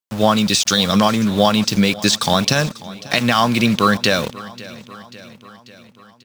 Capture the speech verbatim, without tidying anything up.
wanting to stream. I'm not even wanting to make this content. And now I'm getting burnt out.